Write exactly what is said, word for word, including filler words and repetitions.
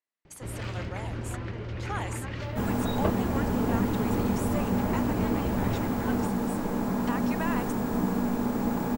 of similar brands. Plus, it's only working factories that use safe, ethical manufacturing practices. Pack your bags.